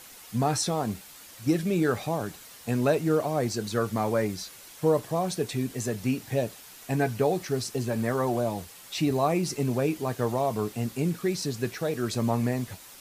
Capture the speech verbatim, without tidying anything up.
My son, give me your heart, and let your eyes observe my ways. For a prostitute is a deep pit, an adulteress is a narrow well. She lies in wait like a robber, and increases the traitors among mankind.